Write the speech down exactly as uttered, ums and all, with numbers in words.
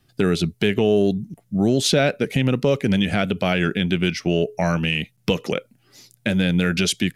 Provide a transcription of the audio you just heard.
There was a big old rule set that came in a book, and then you had to buy your individual army booklet. And then there'd just be